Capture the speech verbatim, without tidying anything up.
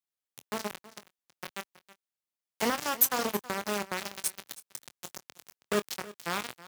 And I'm not telling you only a money, but